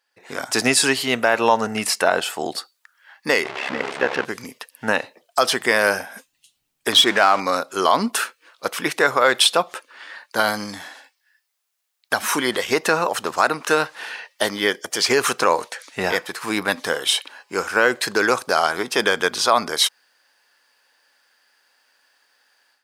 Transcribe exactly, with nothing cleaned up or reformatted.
Ja. Het is niet zo dat je je in beide landen niet thuis voelt. Nee, nee, dat heb ik niet. Nee. Als ik uh, in Suriname land, het vliegtuig uitstap, dan, dan voel je de hitte of de warmte en je, het is heel vertrouwd. Ja. Je hebt het gevoel, je bent thuis. Je ruikt de lucht daar, weet je, dat, dat is anders.